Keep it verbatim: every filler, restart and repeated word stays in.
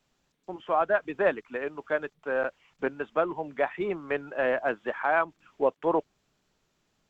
هم سعداء بذلك، لأنه كانت بالنسبة لهم جحيم من الزحام والطرق